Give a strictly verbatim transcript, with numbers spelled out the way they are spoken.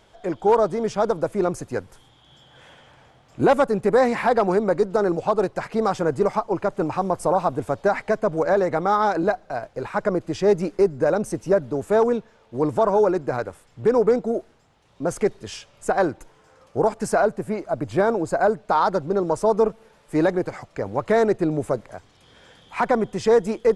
الكوره دي مش هدف، ده فيه لمسه يد. لفت انتباهي حاجه مهمه جدا، المحاضر التحكيم عشان اديله حقه الكابتن محمد صلاح عبد الفتاح كتب وقال يا جماعه لا، الحكم التشادي ادى لمسه يد وفاول والفار هو اللي ادى هدف. بينه وبينكم ما سكتش، سالت ورحت سالت في ابيجان وسالت عدد من المصادر في لجنه الحكام، وكانت المفاجاه الحكم التشادي